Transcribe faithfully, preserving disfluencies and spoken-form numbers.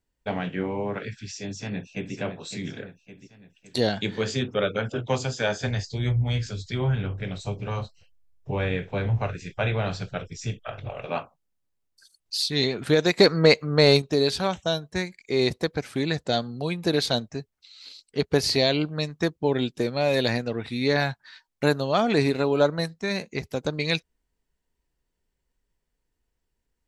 la mayor eficiencia energética posible. Ya. Y pues sí, para todas estas cosas se hacen estudios muy exhaustivos en los que nosotros pues, podemos participar y bueno, se participa, la verdad. Sí, fíjate que me, me interesa bastante eh, este perfil, está muy interesante, especialmente por el tema de las energías renovables y regularmente está también el